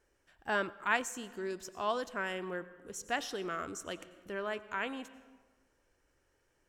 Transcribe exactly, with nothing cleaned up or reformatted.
Um, I see groups all the time where, especially moms, like they're like, I need